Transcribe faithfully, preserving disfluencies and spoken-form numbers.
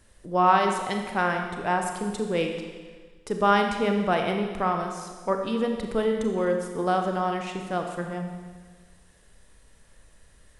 wise and kind to ask him to wait, to bind him by any promise, or even to put into words the love and honor she felt for him.